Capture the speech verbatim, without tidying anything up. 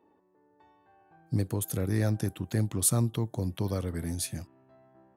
Me postraré ante tu templo santo con toda reverencia.